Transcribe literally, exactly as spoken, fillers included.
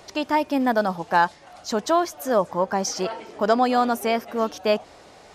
式体験などのほか、所長室を公開し、子ども用の制服を着て